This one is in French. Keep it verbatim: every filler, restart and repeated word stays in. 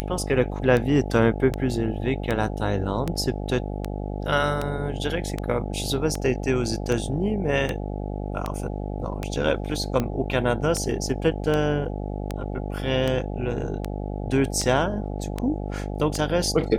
Je pense que le coût de la vie est un peu plus élevé que la Thaïlande. C'est peut-être... Euh, je dirais que c'est comme... Je sais pas si t'as été aux États-Unis, mais... Ben, en fait, non. Je dirais plus comme au Canada, c'est, c'est peut-être euh, à peu près le deux tiers du coût. Donc ça reste... Okay.